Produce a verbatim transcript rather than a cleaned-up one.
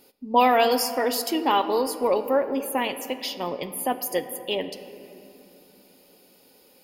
Morrow's first two novels were overtly science fictional in substance and